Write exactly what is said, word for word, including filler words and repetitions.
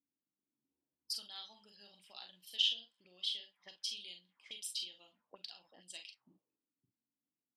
Zur Nahrung gehören vor allem Fische, Lurche, Reptilien, Krebstiere und auch Insekten.